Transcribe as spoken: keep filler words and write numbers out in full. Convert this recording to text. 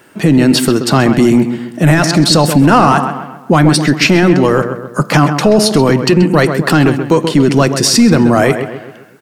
opinions for the time being and ask himself not why Mister Chandler or Count Tolstoy didn't write the kind of book he would like to see them write,